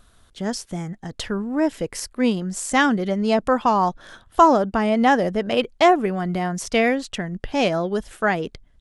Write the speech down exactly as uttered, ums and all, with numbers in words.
Just then a terrific scream sounded in the upper hall, followed by another that made everyone downstairs turn pale with fright.